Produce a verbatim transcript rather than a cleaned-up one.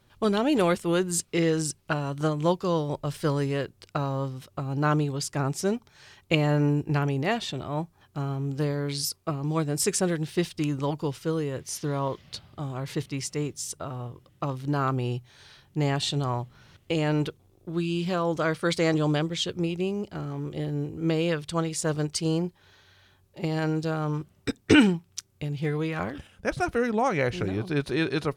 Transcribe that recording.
Well, NAMI Northwoods is uh, the local affiliate of uh, NAMI Wisconsin and NAMI National. Um, there's uh, more than six hundred fifty local affiliates throughout uh, our fifty states uh, of NAMI National. And we held our first annual membership meeting um, in May of twenty seventeen. And um, and here we are. That's not very long, actually. No. It's, it's it's a